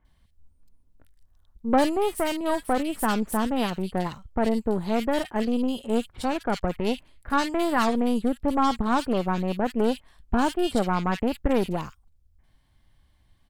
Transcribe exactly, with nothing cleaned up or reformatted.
બંને સૈન્યો ફરી સામસામે આવી ગયા, પરંતુ હૈદર અલીની એક છળકપટે ખાંડે રાવને યુદ્ધમાં ભાગ લેવાને બદલે ભાગી જવા માટે પ્રેર્યા.